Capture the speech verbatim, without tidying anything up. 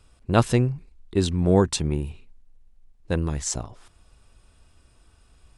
Nothing is more to me than myself.